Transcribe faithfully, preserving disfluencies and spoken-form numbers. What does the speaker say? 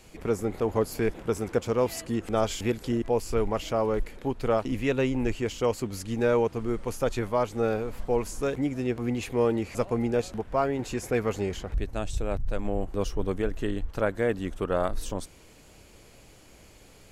Prezydent na uchodźstwie, prezydent Kaczorowski, nasz wielki poseł, marszałek Putra i wiele innych jeszcze osób zginęło. To były postacie ważne w Polsce. Nigdy nie powinniśmy o nich zapominać, bo pamięć jest najważniejsza. piętnaście lat temu doszło do wielkiej tragedii, która wstrząsnęła